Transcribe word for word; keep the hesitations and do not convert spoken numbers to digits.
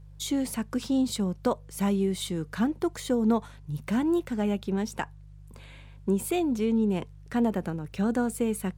優秀作品賞と最優秀監督賞のに冠に輝きました。にせんじゅうにねんカナダとの共同制作